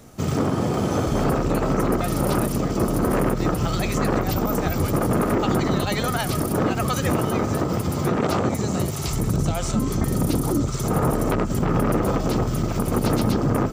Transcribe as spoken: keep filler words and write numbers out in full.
ভাল লাগিছে জেগাটো মই শ্বেয়াৰ কৰিম ভাল লাগিলে লাগিলেও নাই জেগাটো যদি ভাল লাগিছে ভাল লাগিছে চাই চাৰ্জ